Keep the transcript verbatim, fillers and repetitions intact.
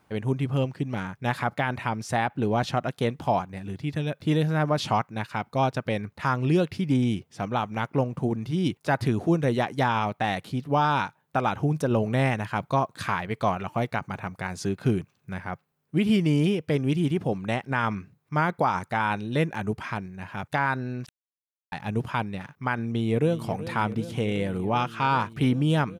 เป็นหุ้นที่เพิ่มขึ้นมานะครับการทำ แซป หรือว่า Short Against Port เนี่ยหรือที่ที่เรียกสั้นๆว่า Short นะครับก็จะเป็นทางเลือกที่ดีสำหรับนักลงทุนที่จะถือหุ้นระยะยาวแต่คิดว่าตลาดหุ้นจะลงแน่นะครับก็ขายไปก่อนแล้วค่อยกลับมาทำการซื้อคืนนะครับวิธีนี้เป็นวิธีที่ผมแนะนำมากกว่าการเล่นอนุพันธ์นะครับการอนุพันธ์เนี่ยมันมีเรื่องของ time decay หรือว่าค่าพรีเมียม